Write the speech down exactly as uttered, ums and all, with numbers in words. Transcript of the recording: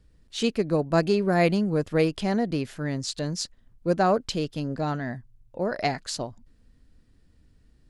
She could go buggy riding with Ray Kennedy, for instance, without taking Gunner or Axel.